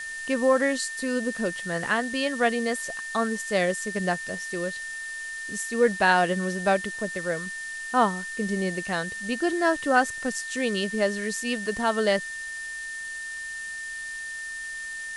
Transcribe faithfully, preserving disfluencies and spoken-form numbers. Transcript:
Give orders to the coachman, and be in readiness on the stairs to conduct us to it." The steward bowed and was about to quit the room. "Ah," continued the Count, "be good enough to ask Pastrini if he has received the tavolette